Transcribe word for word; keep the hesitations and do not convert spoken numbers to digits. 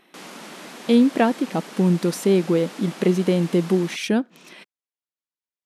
E in pratica appunto segue il presidente Bush